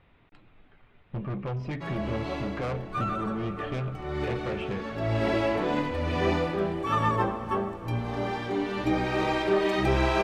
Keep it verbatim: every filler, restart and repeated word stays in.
On peut penser que dans ce cas, il vaut mieux écrire F H F.